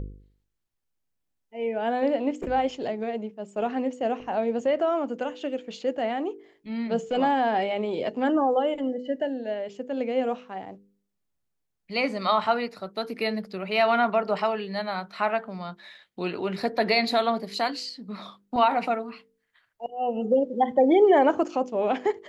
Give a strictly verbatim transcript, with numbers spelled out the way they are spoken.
ايوه انا نفسي بقى اعيش الاجواء دي، فالصراحه نفسي اروحها قوي، بس هي طبعا ما تطرحش غير في الشتاء يعني. امم بس طبعا. انا يعني اتمنى والله ان الشتاء الشتاء اللي جاي اروحها يعني. لازم اه حاولي تخططي كده انك تروحيها، وانا برضو احاول ان انا اتحرك وما وال- والخطه الجايه ان شاء الله ما تفشلش واعرف اروح. اه بالظبط، محتاجين ناخد خطوه بقى.